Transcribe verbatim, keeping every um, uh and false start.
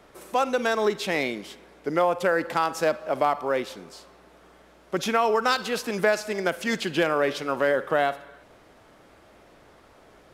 fundamentally change the military concept of operations. But you know, we're not just investing in the future generation of aircraft.